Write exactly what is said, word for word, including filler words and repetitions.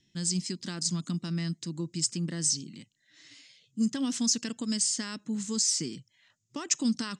infiltrados no acampamento golpista em Brasília. Então, Afonso, eu quero começar por você. Pode contar